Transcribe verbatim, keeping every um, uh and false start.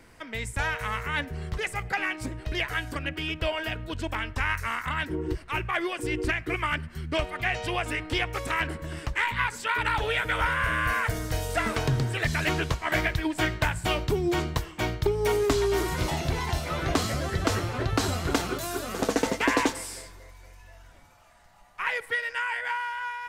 Mesa and play some Kalanchi, play Anthony B, don't let Kuchu Banta and Alba Rosie Gentleman, don't forget Josie Capleton. Hey, Astrada, who you are? So, select a little bit of reggae music, that's so cool. Next! Are you feeling alright?